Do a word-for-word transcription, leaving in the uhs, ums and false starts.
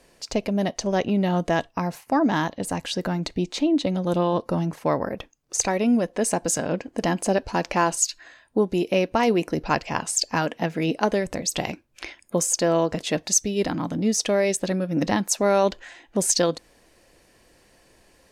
to take a minute to let you know that our format is actually going to be changing a little going forward. Starting with this episode, the Dance Edit podcast will be a bi-weekly podcast out every other Thursday. We'll still get you up to speed on all the news stories that are moving the dance world. We'll still